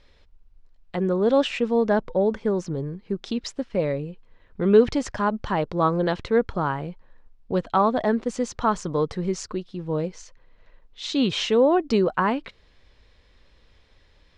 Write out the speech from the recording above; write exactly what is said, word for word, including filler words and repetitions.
And the little shriveled-up old hillsman who keeps the ferry removed his cob pipe long enough to reply, with all the emphasis possible to his squeaky voice, "She sure do, Ike."